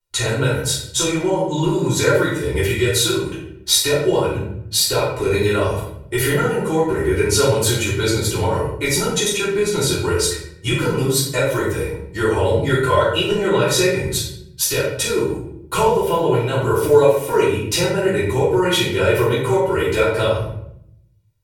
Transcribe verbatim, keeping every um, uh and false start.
ten minutes, so you won't lose everything if you get sued. Step one, stop putting it off. If you're not incorporated and someone sues your business tomorrow, it's not just your business at risk. You can lose everything. Your home, your car, even your life savings. Step two, call the following number for a free ten minute incorporation guide from incorporate dot com.